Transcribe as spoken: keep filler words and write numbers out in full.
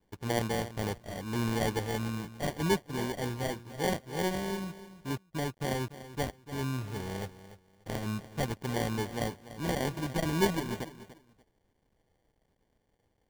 the commander kind of uh, leaning over him. Uh, initially, I was like, what? The snake has stepped in here. And so the commander's like, no, it's done immediately.